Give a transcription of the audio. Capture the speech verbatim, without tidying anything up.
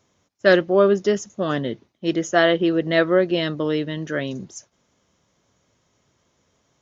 So the boy was disappointed. He decided he would never again believe in dreams.